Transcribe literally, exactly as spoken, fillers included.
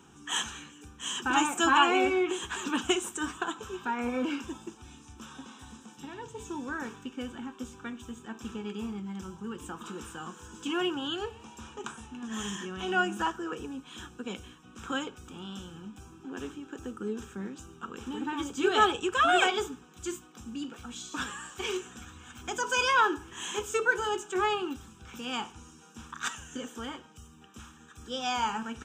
But I still got you. But I still got you. Fired. I don't know if this will work because I have to scrunch this up to get it in and then it'll glue itself to itself. Do you know what I mean? I don't know what I'm doing. I know exactly what you mean. Okay, put... Dang. What if you put the glue first? Oh wait, no, what if I just do it? You got it, you got it! What if I just, just be... Oh shit. It's upside down! It's super glue, it's drying! Yeah. Did it flip? Yeah, like...